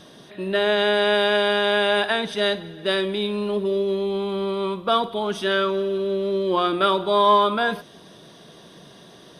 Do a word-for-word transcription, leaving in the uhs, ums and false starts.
أشد منهم بطشا ومضى مثلا